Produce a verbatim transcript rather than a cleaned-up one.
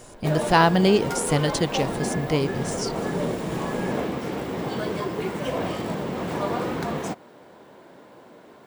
in the family of Senator Jefferson Davis.